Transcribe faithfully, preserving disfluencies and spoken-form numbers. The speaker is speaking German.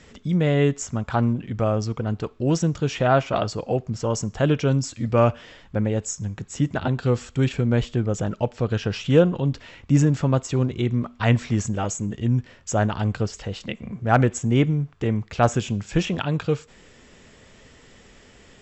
E-Mails, man kann über sogenannte O S I N T-Recherche, also Open Source Intelligence, über, wenn man jetzt einen gezielten Angriff durchführen möchte, über sein Opfer recherchieren und diese Informationen eben einfließen lassen in seine Angriffstechniken. Wir haben jetzt neben dem klassischen Phishing-Angriff